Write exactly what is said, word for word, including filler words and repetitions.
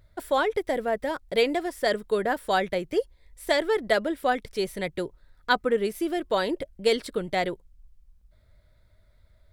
ఒక ఫాల్ట్ తర్వాత రెండవ సర్వ్ కూడా ఫాల్ట్ అయితే సర్వర్ డబుల్ ఫాల్ట్ చేసినట్టు, అప్పుడు రిసీవర్ పాయింట్ గెలుచుకుంటారు.